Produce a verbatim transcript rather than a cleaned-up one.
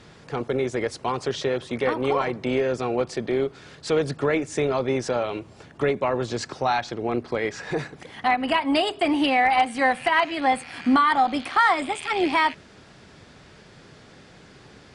companies, they get sponsorships, you get oh, new cool. ideas on what to do. So it's great seeing all these um, great barbers just clash in one place. All right, we got Nathan here as your fabulous model because this time you have